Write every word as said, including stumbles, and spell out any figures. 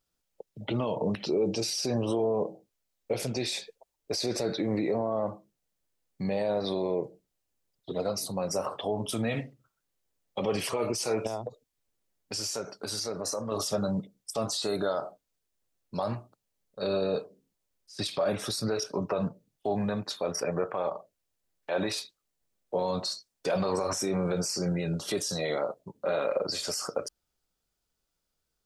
Genau, und äh, das ist eben so öffentlich, es wird halt irgendwie immer mehr so, so eine ganz normale Sache, Drogen zu nehmen. Aber die Frage ist halt, Ja, es ist halt, es ist halt was anderes, wenn ein zwanzigjähriger Mann äh, sich beeinflussen lässt und dann Drogen nimmt, weil es ein Rapper ehrlich. Und die andere Sache ist eben, wenn es irgendwie ein vierzehnjähriger äh, sich das